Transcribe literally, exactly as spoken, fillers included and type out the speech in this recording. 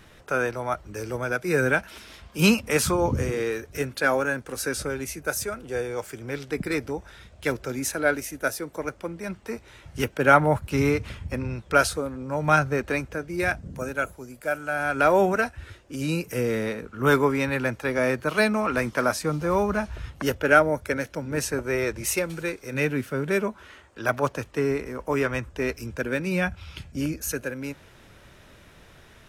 de Loma de, Loma de la Piedra, y eso eh, entra ahora en proceso de licitación. Ya yo firmé el decreto que autoriza la licitación correspondiente y esperamos que en un plazo no más de treinta días poder adjudicar la, la obra, y eh, luego viene la entrega de terreno, la instalación de obra, y esperamos que en estos meses de diciembre, enero y febrero la posta esté eh, obviamente intervenida y se termine.